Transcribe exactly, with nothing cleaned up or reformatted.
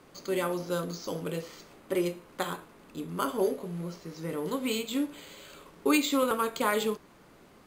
tutorial usando sombras preta e marrom, como vocês verão no vídeo. O estilo da maquiagem